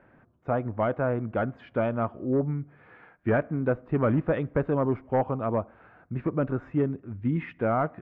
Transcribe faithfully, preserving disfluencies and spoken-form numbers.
zeigen weiterhin ganz steil nach oben. Wir hatten das Thema Lieferengpässe immer besprochen, aber mich würde mal interessieren, wie stark